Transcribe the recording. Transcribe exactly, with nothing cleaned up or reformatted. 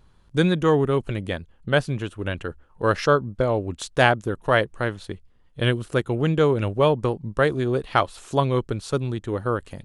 Then the door would open again, messengers would enter, or a sharp bell would stab their quiet privacy, and it was like a window in a well-built, brightly lit house flung open suddenly to a hurricane.